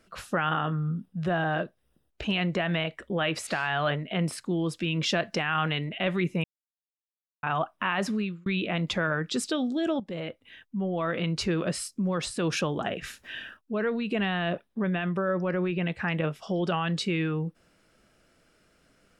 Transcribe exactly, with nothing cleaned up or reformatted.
from the pandemic lifestyle and, and schools being shut down and everything as we re-enter just a little bit more into a more social life? What are we going to remember? What are we going to kind of hold on to?